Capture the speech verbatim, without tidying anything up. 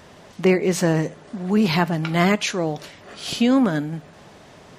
There is a, we have a natural human